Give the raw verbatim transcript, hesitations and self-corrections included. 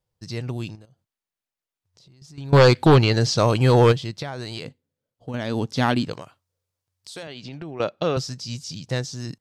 时间录音的，其实是因为过年的时候，因为我有些家人也回来我家里了嘛。虽然已经录了二十几集，但是